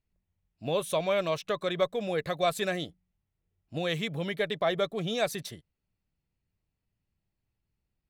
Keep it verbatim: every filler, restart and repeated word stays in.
ମୋ ସମୟ ନଷ୍ଟ କରିବାକୁ ମୁଁ ଏଠାକୁ ଆସିନାହିଁ। ମୁଁ ଏହି ଭୂମିକାଟି ପାଇବାକୁ ହିଁ ଆସିଛି।